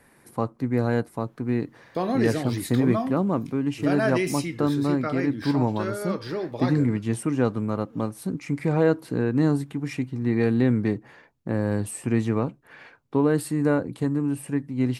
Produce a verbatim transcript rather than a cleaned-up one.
Farklı bir hayat, farklı bir Pendant les yaşam seni bekliyor enregistrements, ama böyle şeyler Vanna décide de se yapmaktan da séparer du geri durmamalısın. chanteur Joe Dediğim Bragger. gibi cesurca adımlar atmalısın. Çünkü hayat e, ne yazık ki bu şekilde ilerleyen bir e, süreci var. Dolayısıyla kendimizi sürekli